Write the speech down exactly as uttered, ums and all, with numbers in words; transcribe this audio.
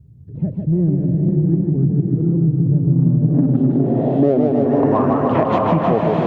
Catch men. Catch people.